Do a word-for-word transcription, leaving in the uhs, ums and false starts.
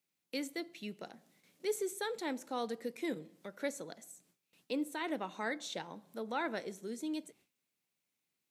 is the pupa. This is sometimes called a cocoon or chrysalis. Inside of a hard shell, the larva is losing its